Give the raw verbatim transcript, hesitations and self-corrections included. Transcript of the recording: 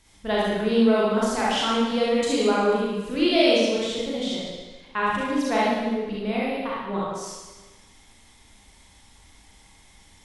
But as the green robe must have shine the other two, I will give you three days in which to finish it. After it is ready, you will be married at once.